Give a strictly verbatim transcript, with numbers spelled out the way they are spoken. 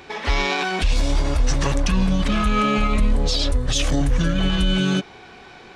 If I do this, it's for real.